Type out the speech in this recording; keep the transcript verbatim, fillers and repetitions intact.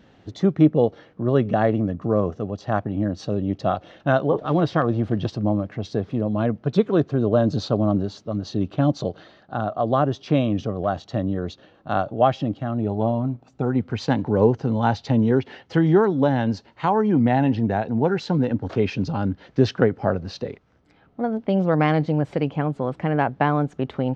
The two people really guiding the growth of what's happening here in Southern Utah. Uh, look, I want to start with you for just a moment, Krista, if you don't mind, particularly through the lens of someone on this on the City Council. Uh, a lot has changed over the last ten years. Uh, Washington County alone, thirty percent growth in the last ten years. Through your lens, how are you managing that, and what are some of the implications on this great part of the state? One of the things we're managing with City Council is kind of that balance between